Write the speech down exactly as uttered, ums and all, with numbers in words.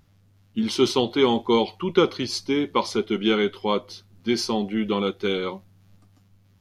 Il se sentait encore tout attristé par cette bière étroite, descendue dans la terre.